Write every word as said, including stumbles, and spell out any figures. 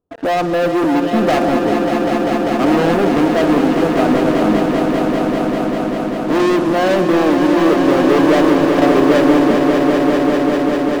क्या मैं जो लिखी बातों को हम लोगों ने जनता के बीच में बातें बताने वो एक नए जो